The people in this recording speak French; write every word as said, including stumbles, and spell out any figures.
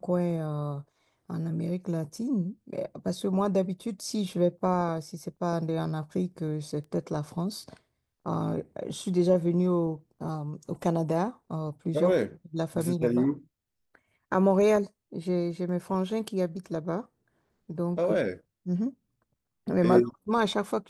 coin euh, en Amérique latine. Mais- Parce que moi, d'habitude, si je vais pas, si c'est pas aller en Afrique, euh, c'est peut-être la France. Euh, je suis déjà venue au, euh, au Canada, euh, Ah plusieurs fois, ouais, de la vous famille êtes allé là-bas. où? À Montréal, j'ai, j'ai mes frangins qui habitent là-bas. Ah Donc, euh, ouais. mhm. Mais Et malheureusement, à chaque fois que